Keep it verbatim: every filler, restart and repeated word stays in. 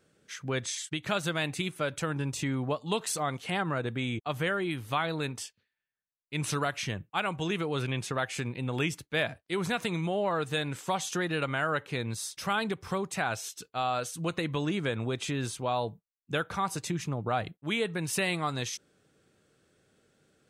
which, because of Antifa, turned into what looks on camera to be a very violent insurrection. I don't believe it was an insurrection in the least bit. It was nothing more than frustrated Americans trying to protest uh, what they believe in, which is, well, their constitutional right. We had been saying on this sh-